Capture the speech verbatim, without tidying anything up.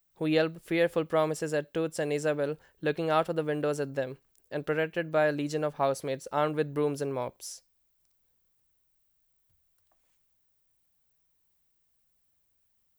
who yelled fearful promises at Toots and Isabel, looking out of the windows at them, and protected by a legion of housemaids armed with brooms and mops.